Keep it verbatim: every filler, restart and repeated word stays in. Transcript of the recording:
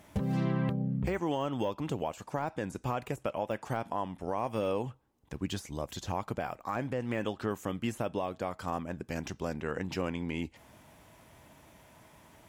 Hey everyone, welcome to Watch What Crappens, a podcast about all that crap on Bravo that we just love to talk about. I'm Ben Mandelker from B side blog dot com and The Banter Blender, and joining me